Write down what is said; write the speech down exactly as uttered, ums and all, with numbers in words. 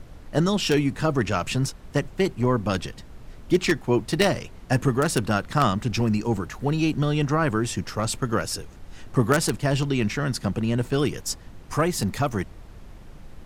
and they'll show you coverage options that fit your budget. Get your quote today at Progressive dot com to join the over twenty-eight million drivers who trust Progressive. Progressive Casualty Insurance Company and Affiliates. Price and coverage.